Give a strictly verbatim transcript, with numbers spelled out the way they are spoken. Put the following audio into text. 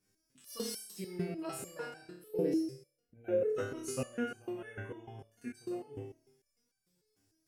Co s tím vlastně máte v úmyslu? Ne, takhle sami to dáme jako ty, co tam